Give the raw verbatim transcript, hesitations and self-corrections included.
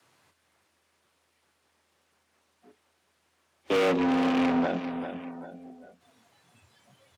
Qué lindo.